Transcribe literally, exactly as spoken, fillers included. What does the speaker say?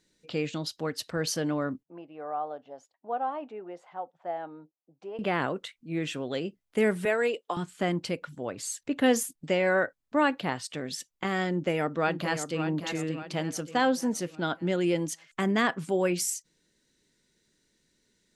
occasional sports person or meteorologist. What I do is help them dig out, usually, their very authentic voice, because they're broadcasters and they are broadcasting, they are broadcasting to tens of thousands, if not millions, and that voice